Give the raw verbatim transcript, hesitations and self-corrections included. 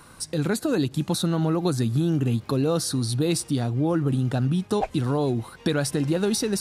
El resto del equipo son homólogos de Jean Grey, Colossus, Bestia, Wolverine, Gambito y Rogue, pero hasta el día de hoy se